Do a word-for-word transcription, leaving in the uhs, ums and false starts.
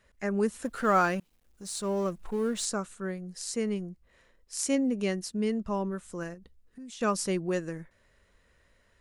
And with the cry, the soul of poor suffering, sinning, sinned against Min Palmer fled, who shall say whither?